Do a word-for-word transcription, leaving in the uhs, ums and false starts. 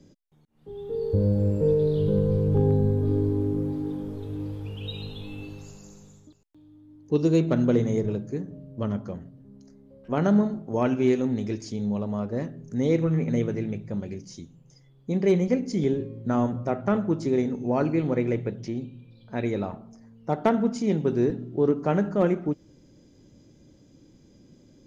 புதுகை பண்பலை நேயர்களுக்கு வணக்கம். வனமும் வாழ்வியலும் நிகழ்ச்சியின் மூலமாக நேயர்களுடன் இணைவதில் மிக்க மகிழ்ச்சி. இன்றைய நிகழ்ச்சியில் நாம் தட்டான் பூச்சிகளின் வாழ்வியல் முறைகளை பற்றி அறியலாம். தட்டான் பூச்சி என்பது ஒரு கணுக்காலி பூச்சி